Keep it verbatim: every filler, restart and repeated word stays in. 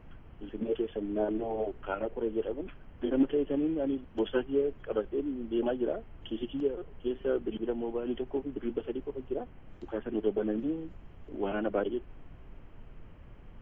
Finfinnee keessa naannoo Gaaraa Qoree jedhamu jedhama ta'etaniin ani boorsaa kiyya qabatee deemaa jira. Kiisii kiyya keessa bilbila mobaayilii tokkoo fi birrii sadii qofa jira. Dhukaasa nu bananii waraana baay'ee